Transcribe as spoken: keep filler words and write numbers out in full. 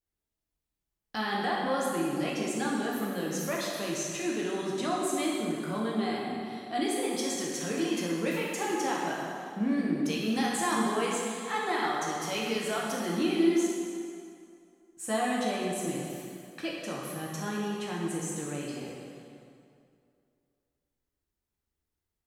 And that was the latest number from those fresh-faced troubadours John Smith and the Common Men. And isn't it just a totally terrific toe-tapper? Mmm, digging that sound, boys. And now to take us up to the news. Sarah Jane Smith clicked off her tiny transistor radio.